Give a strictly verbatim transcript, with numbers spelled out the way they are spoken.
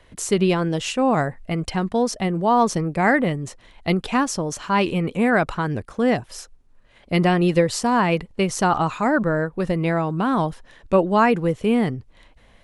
city on the shore, and temples and walls and gardens, and castles high in air upon the cliffs. And on either side they saw a harbor with a narrow mouth, but wide within,